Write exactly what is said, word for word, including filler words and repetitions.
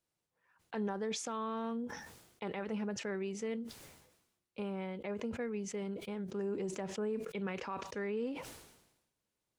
another song, and Everything Happens for a Reason. And Everything for a Reason and Blue is definitely in my top three.